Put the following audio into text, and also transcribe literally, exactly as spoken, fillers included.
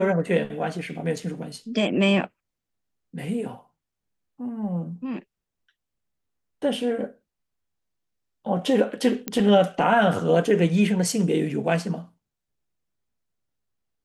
有任何血缘关系是吧？没有亲属关系？对，没有。没有。嗯，嗯，但是哦，这个这个这个答案和这个医生的性别有有关系吗？